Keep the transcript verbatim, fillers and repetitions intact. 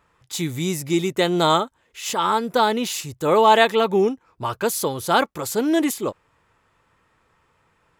रातची वीज गेली तेन्ना शांत आनी शीतळ वाऱ्याक लागून म्हाका संवसार प्रसन्न दिसलो.